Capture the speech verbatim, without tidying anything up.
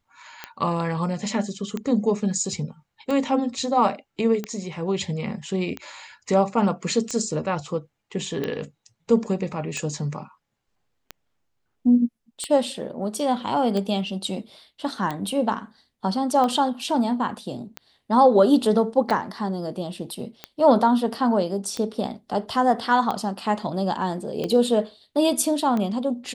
呃，然后呢，他下次做出更过分的事情了，因为他们知道，因为自己还未成年，所以只要犯了不是致死的大错，就是都不会被法律所惩罚。嗯，确实，我记得还有一个电视剧是韩剧吧，好像叫《少少年法庭》，然后我一直都不敢看那个电视剧，因为我当时看过一个切片，他他的他的好像开头那个案子，也就是那些青少年他就只